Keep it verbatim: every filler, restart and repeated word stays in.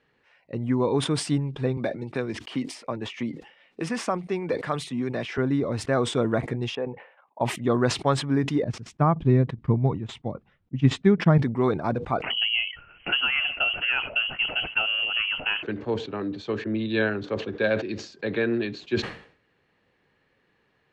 and you were also seen playing badminton with kids on the street. Is this something that comes to you naturally, or is there also a recognition of your responsibility as a star player to promote your sport, which is still trying to grow in other parts? Been posted on the social media and stuff like that. It's again, it's just